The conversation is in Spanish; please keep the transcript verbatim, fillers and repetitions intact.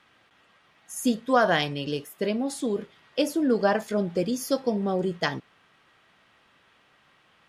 Situada en el extremo sur, es un lugar fronterizo con Mauritania.